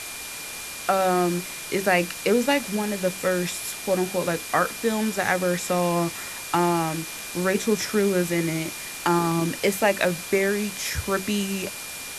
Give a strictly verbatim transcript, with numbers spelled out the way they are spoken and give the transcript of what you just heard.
Um, it's like it was like one of the first quote unquote like art films I ever saw. Um, Rachel True is in it. Um, it's like a very trippy